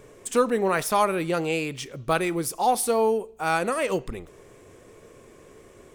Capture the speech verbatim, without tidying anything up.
disturbing when I saw it at a young age, but it was also uh, an eye-opening.